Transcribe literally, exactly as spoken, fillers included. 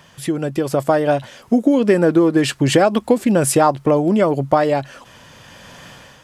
Na terça-feira, o coordenador deste projeto, cofinanciado pela União Europeia,